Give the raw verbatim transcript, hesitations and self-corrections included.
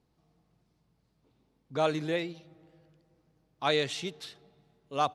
Galilei a ieșit la